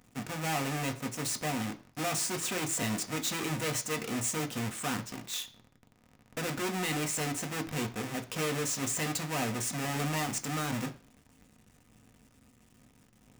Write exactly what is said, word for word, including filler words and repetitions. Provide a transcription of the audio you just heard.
the prevailing methods of spelling, lost the three cents which he invested in seeking frontage. But a good many sensible people have carelessly sent away the small amounts demanded.